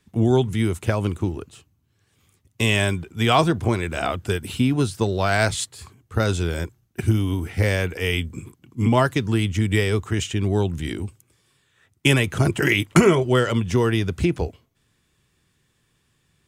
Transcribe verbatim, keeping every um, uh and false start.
worldview of Calvin Coolidge. And the author pointed out that he was the last president who had a markedly Judeo-Christian worldview in a country where a majority of the people